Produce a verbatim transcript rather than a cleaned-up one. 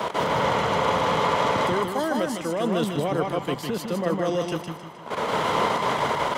The requirements to run this water pumping system are relative.